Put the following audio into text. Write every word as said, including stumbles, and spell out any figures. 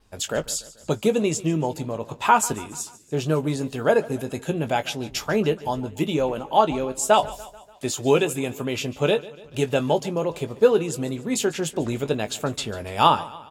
and scripts. But given these new multimodal capacities, there's no reason theoretically that they couldn't have actually trained it on the video and audio itself. This would, as the information put it, give them multimodal capabilities many researchers believe are the next frontier in A I.